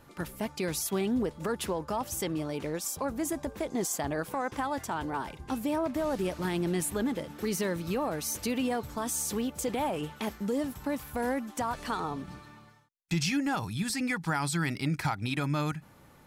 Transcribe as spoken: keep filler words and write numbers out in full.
Perfect your swing with virtual golf simulators or visit the fitness center for a Peloton ride. Availability at Langham is limited. Reserve your Studio Plus suite today at live preferred dot com. Did you know using your browser in incognito mode